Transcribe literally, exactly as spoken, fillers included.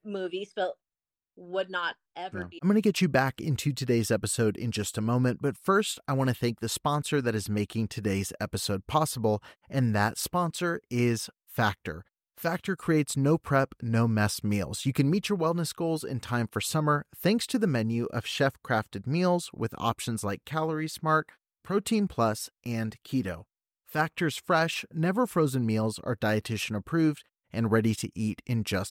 movies, but would not ever no. be. I'm going to get you back into today's episode in just a moment, but first I want to thank the sponsor that is making today's episode possible, and that sponsor is Factor. Factor creates no prep, no mess meals. You can meet your wellness goals in time for summer thanks to the menu of chef-crafted meals with options like Calorie Smart, Protein Plus, and Keto. Factor's fresh, never frozen meals are dietitian approved and ready to eat in just